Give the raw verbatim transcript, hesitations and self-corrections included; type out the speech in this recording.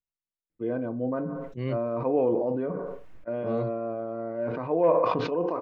يعني عموما، مم. آه، هو والقاضية. اه. آه، فهو خسارتها